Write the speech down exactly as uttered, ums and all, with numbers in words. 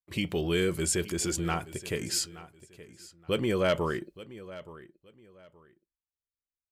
people live as if this is not the case. Let me elaborate. Let me elaborate. Let me elaborate.